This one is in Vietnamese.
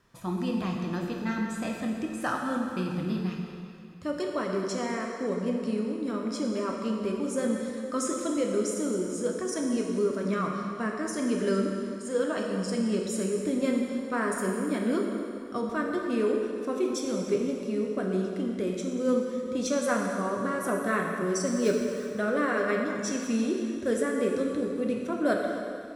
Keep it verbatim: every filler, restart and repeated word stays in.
Phóng viên Đài Tiếng nói Việt Nam sẽ phân tích rõ hơn về vấn đề này. Theo kết quả điều tra của nghiên cứu, nhóm Trường Đại học Kinh tế Quốc dân có sự phân biệt đối xử giữa các doanh nghiệp vừa và nhỏ và các doanh nghiệp lớn, giữa loại hình doanh nghiệp sở hữu tư nhân và sở hữu nhà nước. Ông Phan Đức Hiếu, Phó Viện trưởng Viện Nghiên cứu Quản lý Kinh tế Trung ương thì cho rằng có ba rào cản với doanh nghiệp, đó là gánh nặng chi phí, thời gian để tuân thủ quy định pháp luật,